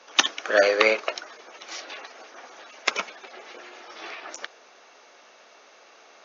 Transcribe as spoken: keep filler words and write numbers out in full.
private